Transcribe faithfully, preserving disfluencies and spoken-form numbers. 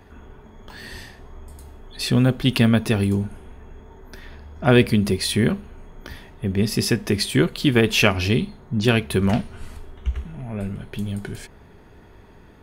Si on applique un matériau avec une texture, eh bien c'est cette texture qui va être chargée directement. Voilà, le mapping un peu fait.